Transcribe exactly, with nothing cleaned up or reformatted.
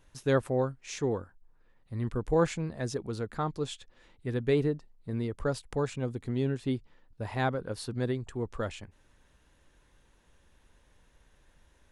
was therefore sure, and in proportion as it was accomplished, it abated, in the oppressed portion of the community, the habit of submitting to oppression.